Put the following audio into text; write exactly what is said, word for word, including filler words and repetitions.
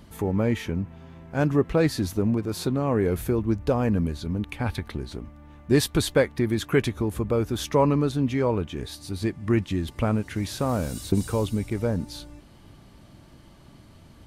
formation and replaces them with a scenario filled with dynamism and cataclysm. This perspective is critical for both astronomers and geologists as it bridges planetary science and cosmic events.